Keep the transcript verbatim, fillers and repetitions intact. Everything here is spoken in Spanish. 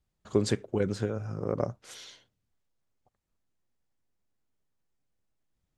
consecuencias, ¿verdad?